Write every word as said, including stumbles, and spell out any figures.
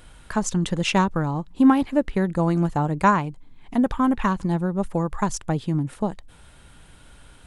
Accustomed to the chaparral, he might have appeared going without a guide, and upon a path never before pressed by human foot.